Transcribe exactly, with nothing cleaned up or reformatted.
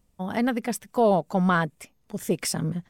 ένα δικαστικό κομμάτι που θίξαμε.